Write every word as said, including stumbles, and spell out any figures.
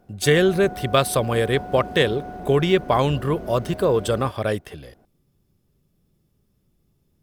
ଜେଲରେ ଥିବା ସମୟରେ ପଟେଲ କୋଡ଼ିଏ ପାଉଣ୍ଡରୁ ଅଧିକ ଓଜନ ହରାଇଥିଲେ ।